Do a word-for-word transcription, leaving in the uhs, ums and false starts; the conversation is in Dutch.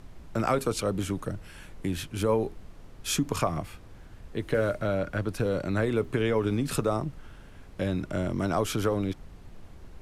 Een uitwedstrijd bezoeken is zo super gaaf. Ik uh, uh, heb het uh, een hele periode niet gedaan. En uh, mijn oudste zoon is